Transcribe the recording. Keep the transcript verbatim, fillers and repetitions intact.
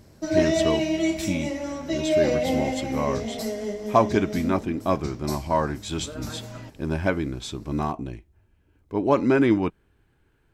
hand soap, tea, and his favorite small cigars. How could it be nothing other than a hard existence in the heaviness of monotony? But what many would